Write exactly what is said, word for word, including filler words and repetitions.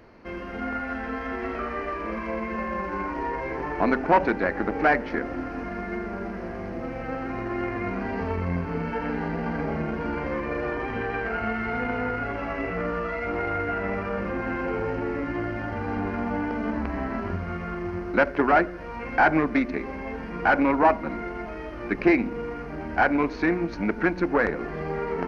On the quarterdeck of the flagship, left to right, Admiral Beatty, Admiral Rodman, the King, Admiral Sims, and the Prince of Wales.